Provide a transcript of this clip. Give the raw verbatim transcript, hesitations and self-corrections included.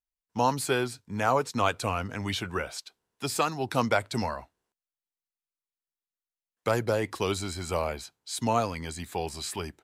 Mom says now it's nighttime and we should rest. The sun will come back tomorrow. Bei Bei closes his eyes, smiling as he falls asleep.